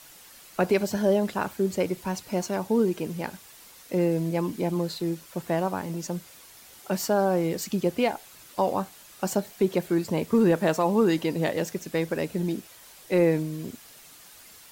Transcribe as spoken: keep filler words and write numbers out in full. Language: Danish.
Og derfor så havde jeg en klar følelse af, at det faktisk passer jeg overhovedet igen her. Øh, jeg, jeg må søge forfattervejen ligesom. Og så, øh, så gik jeg derover, og så fik jeg følelsen af, gud, jeg passer overhovedet igen her, jeg skal tilbage på det akademi. Øh,